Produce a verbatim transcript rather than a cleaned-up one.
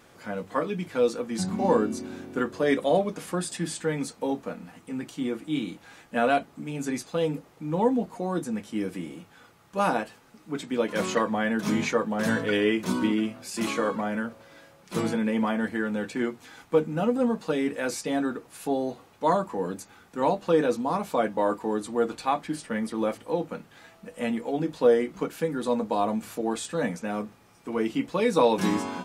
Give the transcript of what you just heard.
kind of partly because of these chords that are played all with the first two strings open in the key of E. Now that means that he's playing normal chords in the key of E, but, which would be like F sharp minor, G sharp minor, A, B, C sharp minor, throws in an A minor here and there too, but none of them are played as standard full bar chords. They're all played as modified bar chords where the top two strings are left open, and you only play, put fingers on the bottom four strings. Now, the way he plays all of these,